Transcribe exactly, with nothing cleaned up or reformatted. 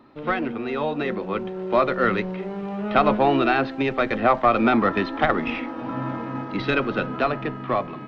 A friend from the old neighborhood, Father Ehrlich, telephoned and asked me if I could help out a member of his parish. He said it was a delicate problem.